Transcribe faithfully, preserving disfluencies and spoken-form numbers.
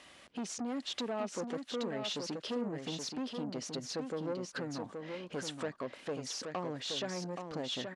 He snatched it off with a flourish as he came within speaking distance of the Little Colonel, his freckled face all ashine with pleasure.